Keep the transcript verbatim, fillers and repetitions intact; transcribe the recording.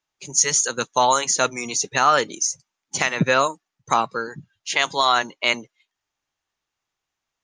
consists of the following sub-municipalities: Tenneville proper, Champlon and